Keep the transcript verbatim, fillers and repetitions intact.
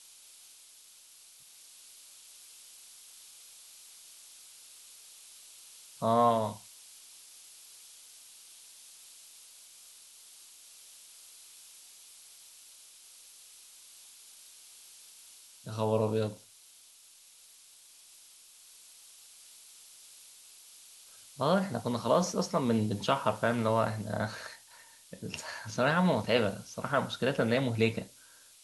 اه. يا خبر ابيض. اه احنا كنا خلاص اصلا بن- بنشحر، فاهم اللي هو احنا. الثانوية عامة متعبة الصراحة، مشكلتها ان هي مهلكة.